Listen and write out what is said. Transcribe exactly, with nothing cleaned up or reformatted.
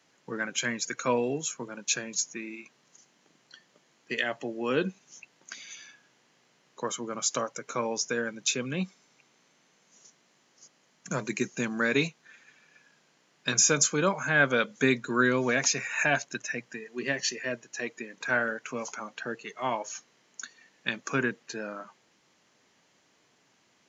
We're going to change the coals. We're going to change the the apple wood. Of course, we're going to start the coals there in the chimney uh, to get them ready. And since we don't have a big grill, we actually have to take the we actually had to take the entire twelve pound turkey off and put it uh,